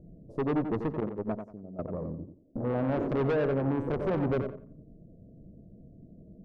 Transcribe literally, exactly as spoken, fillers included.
Federico secondo, Massimo Marrondi. La nostra idea dell'amministrazione di